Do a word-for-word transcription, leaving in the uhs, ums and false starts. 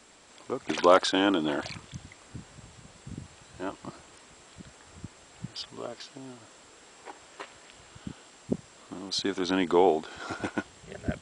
Look, there's black sand in there. Yep. There's some black sand. Let's see if there's any gold.